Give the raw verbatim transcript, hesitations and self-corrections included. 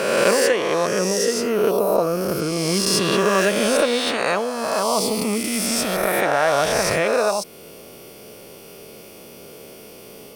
Eu não sei, eu, eu não sei se eu tô falando fazendo muito sentido, mas é que justamente é um, é um assunto muito difícil de pegar. Eu acho que as regras, elas